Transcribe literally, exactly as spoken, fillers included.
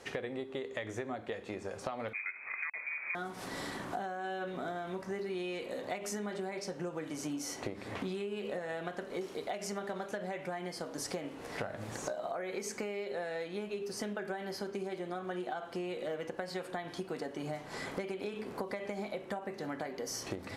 करेंगे कि एक्जिमा क्या चीज़ है। अस्सलाम मुक़द्दर, ये एक्जिमा जो है इट्स अ ग्लोबल डिजीज़। ठीक है। ये आ, मतलब एक्जिमा का मतलब है ड्राइनेस ऑफ द स्किन, और इसके ये एक तो सिंपल ड्राइनेस होती है जो नॉर्मली आपके with the passage of time ठीक हो जाती है, लेकिन एक को कहते हैं एटोपिक डर्मेटाइटिस।